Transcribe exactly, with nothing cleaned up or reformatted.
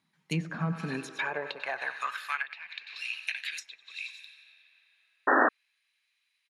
These consonants patter together both phonotactically and acoustically.